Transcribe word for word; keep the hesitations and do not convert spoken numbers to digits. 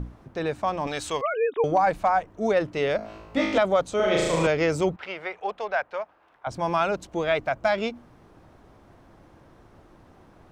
téléphone, on est sur Wi-Fi ou L T E, puis que la voiture est sur le réseau privé Autodata, à ce moment-là, tu pourrais être à Paris,